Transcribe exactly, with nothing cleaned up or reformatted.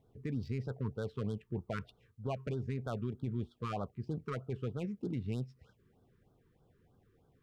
inteligência acontece somente por parte do apresentador que vos fala, porque sempre trago pessoas mais inteligentes